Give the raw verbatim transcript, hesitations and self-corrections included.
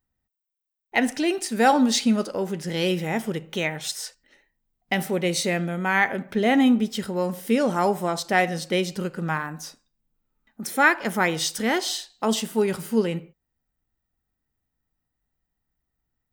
En het klinkt wel misschien wat overdreven hè, voor de kerst en voor december, maar een planning biedt je gewoon veel houvast tijdens deze drukke maand. Want vaak ervaar je stress als je voor je gevoel in